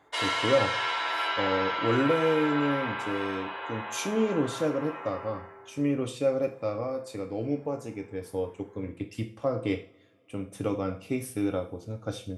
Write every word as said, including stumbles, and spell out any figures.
있고요. 어 원래는 이제 좀 취미로 시작을 했다가 취미로 시작을 했다가 제가 너무 빠지게 돼서 쪼끔 이렇게 딥하게 좀 들어간 케이스라고 생각하시면